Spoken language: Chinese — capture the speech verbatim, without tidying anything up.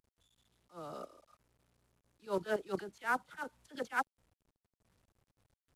呃，有个有个家，他这个家